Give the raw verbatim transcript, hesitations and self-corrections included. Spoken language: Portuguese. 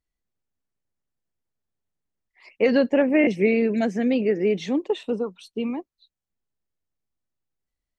Eu de outra vez vi umas amigas ir juntas fazer o procedimento.